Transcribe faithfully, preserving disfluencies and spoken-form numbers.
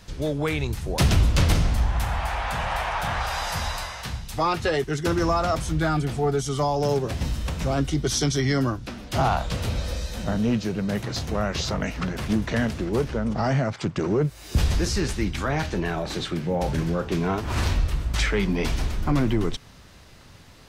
we're waiting for. Vontae, there's going to be a lot of ups and downs before this is all over. Try and keep a sense of humor. Ah, I need you to make a splash, Sonny. And if you can't do it, then I have to do it. This is the draft analysis we've all been working on. Trade me. I'm going to do it.